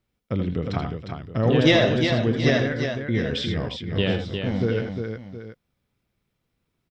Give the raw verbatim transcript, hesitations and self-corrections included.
a little bit of time. Of time. I always yeah, yeah, yeah, with yeah, yeah, years, yeah, you know, yeah, yeah, yeah. The, the, the,